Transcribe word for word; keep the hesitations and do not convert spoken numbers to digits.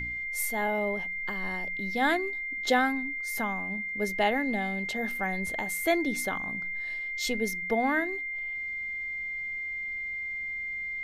So, uh, Yun Jung Song was better known to her friends as Cindy Song. She was born